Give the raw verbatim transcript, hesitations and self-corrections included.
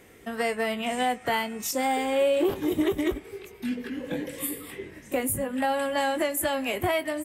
Về về nghĩa là tàn cháy. Càng sớm lâu lâu thêm sâu nghe thấy tâm